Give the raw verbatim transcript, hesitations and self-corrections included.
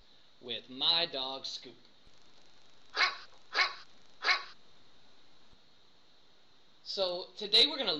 with my dog Scoop. So today we're going to